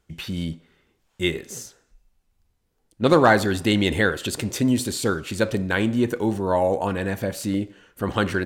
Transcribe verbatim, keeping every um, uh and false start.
P is. Another riser is Damian Harris, just continues to surge. He's up to ninetieth overall on N F F C from one hundred